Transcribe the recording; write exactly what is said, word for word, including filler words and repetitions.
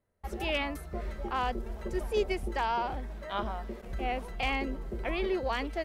Experience uh, to see this star. Uh-huh. Yes, and I really wanted